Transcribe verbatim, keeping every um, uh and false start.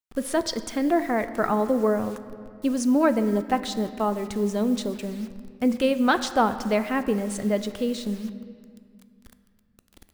With such a tender heart for all the world, he was more than an affectionate father to his own children, and gave much thought to their happiness and education.